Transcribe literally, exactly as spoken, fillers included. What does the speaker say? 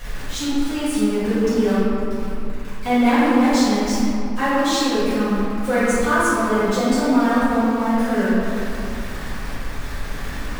She pleased me a good deal. And now you mention it, I wish she would come, for it is possible that a gentle, mild woman like her